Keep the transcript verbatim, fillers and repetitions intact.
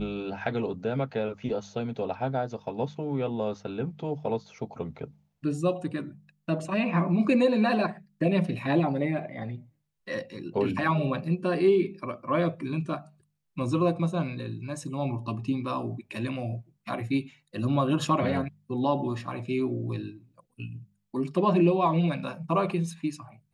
الحاجة اللي قدامك، في assignment ولا حاجة عايز اخلصه، يلا سلمته خلاص شكرا كده. بالظبط كده. طب صحيح، ممكن ننقل نقله تانيه في الحياه العمليه يعني، آه، قول الحياه لي. عموما. انت ايه ر- رايك اللي انت نظرتك مثلا للناس اللي هم مرتبطين بقى وبيتكلموا مش عارف ايه، اللي هم غير شرعي يعني، مم. طلاب ومش عارف ايه وال... وال... والارتباط اللي هو عموما ده، انت رايك ايه فيه صحيح؟